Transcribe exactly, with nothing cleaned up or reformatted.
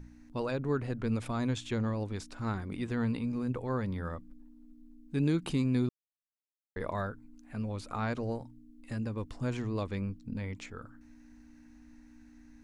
while Edward had been the finest general of his time, either in England or in Europe. The new king knew art and was idle and of a pleasure-loving nature.